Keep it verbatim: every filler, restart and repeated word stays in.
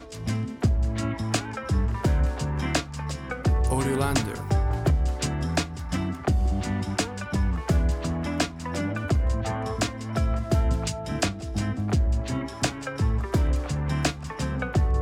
Aurelander.